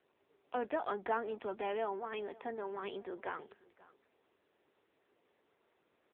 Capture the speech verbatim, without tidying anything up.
Or drop a gunk into a barrel of wine, will turn the wine into gunk.